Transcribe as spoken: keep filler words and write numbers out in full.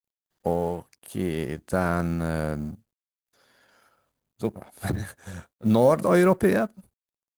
Okay, dann ähm, super. Nordeuropäer?